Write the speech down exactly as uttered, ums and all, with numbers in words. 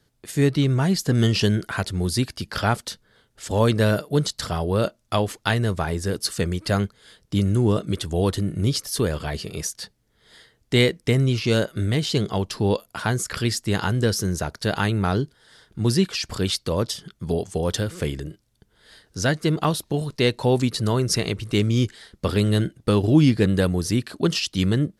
Für die meisten Menschen hat Musik die Kraft, Freude und Trauer auf eine Weise zu vermitteln, die nur mit Worten nicht zu erreichen ist. Der dänische Märchenautor Hans Christian Andersen sagte einmal, Musik spricht dort, wo Worte fehlen. Seit dem Ausbruch der Covid neunzehn Epidemie bringen beruhigende Musik und Stimmen